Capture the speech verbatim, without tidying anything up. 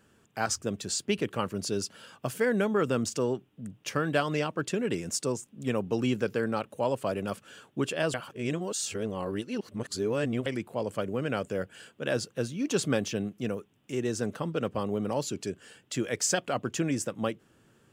ask them to speak at conferences, a fair number of them still turn down the opportunity and still, you know, believe that they're not qualified enough, which as, you know, really and you highly qualified women out there. But as as you just mentioned, you know, it is incumbent upon women also to to accept opportunities that might